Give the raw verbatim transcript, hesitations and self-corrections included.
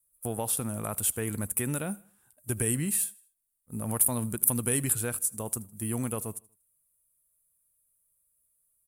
volwassenen laten spelen met kinderen, de baby's. En dan wordt van de, van de baby gezegd dat het, de jongen dat dat